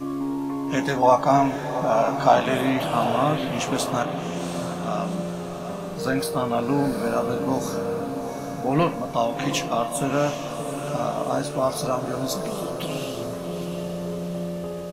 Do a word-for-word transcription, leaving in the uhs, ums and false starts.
հետևական քայլերի համար, ինչպես նաև զենք ստանալու վերաբերող բոլոր մտահոգիչ հարցերը այս բարձր ամբիոնից